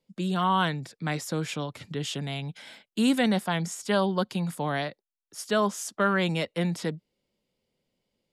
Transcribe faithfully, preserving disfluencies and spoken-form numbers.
beyond my social conditioning, even if I'm still looking for it, still spurring it into